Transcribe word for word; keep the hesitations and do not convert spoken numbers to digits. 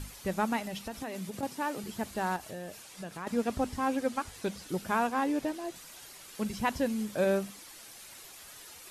Der war mal in der Stadtteil in Wuppertal und ich habe da äh, eine Radioreportage gemacht für das Lokalradio damals. Und ich hatte einen, äh,